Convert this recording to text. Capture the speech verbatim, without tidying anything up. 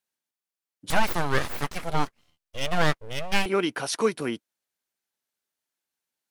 ジョイさんは先ほど、犬は人間より賢いと言って